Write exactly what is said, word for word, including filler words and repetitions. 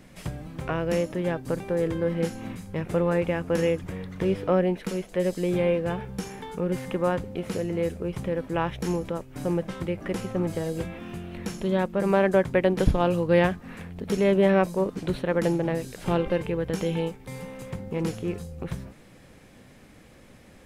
आ गए। तो यहाँ पर तो येलो है, यहाँ पर वाइट, यहाँ पर रेड। तो इस ऑरेंज को इस तरफ ले जाएगा और उसके बाद इस वाली लेयर को इस तरफ लास्ट में, तो आप समझ देख कर ही समझ जाओगे। तो यहाँ पर हमारा डॉट पैटर्न तो सॉल्व हो गया। तो चलिए अभी हम आपको दूसरा पैटर्न बना सॉल्व करके बताते हैं, यानी कि उस